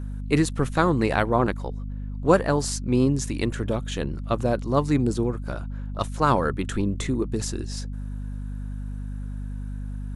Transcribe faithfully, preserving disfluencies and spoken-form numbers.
It is profoundly ironical. What else means the introduction of that lovely mazurka, a flower between two abysses?